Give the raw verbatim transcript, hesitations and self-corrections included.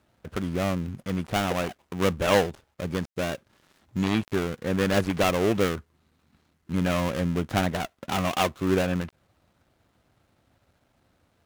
pretty young, and he kind of like rebelled against that nature. And then as he got older, you know, and we kind of got, I don't know, outgrew that image.